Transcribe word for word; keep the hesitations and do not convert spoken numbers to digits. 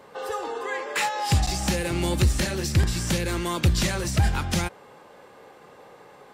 She said I'm overzealous. She said I'm all but jealous. I